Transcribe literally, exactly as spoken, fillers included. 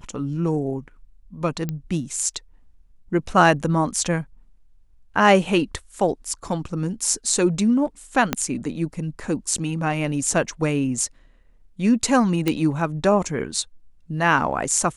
Not a lord, but a beast," replied the monster. "I hate false compliments, so do not fancy that you can coax me by any such ways. You tell me that you have daughters. Now I suffer